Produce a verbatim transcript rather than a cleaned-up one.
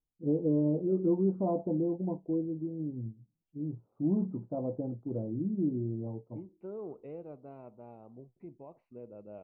É, é, eu, eu ouvi falar também alguma coisa de um, um surto que estava tendo por aí, Elton. Então, era da, da monkeypox, né? Da, da,